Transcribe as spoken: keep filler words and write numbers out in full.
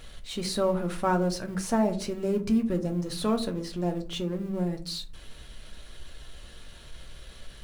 She saw her father's anxiety lay deeper than the source of his letter-chilling words.